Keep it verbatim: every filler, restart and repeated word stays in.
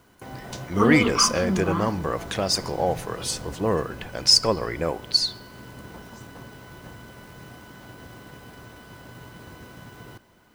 Meridas edited a number of classical authors with learned and scholarly notes.